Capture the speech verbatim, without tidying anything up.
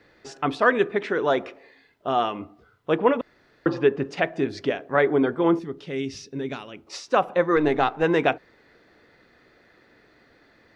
I'm starting to picture it like, um, like one of the words that detectives get, right? When they're going through a case and they got like stuff everywhere and they got, then they got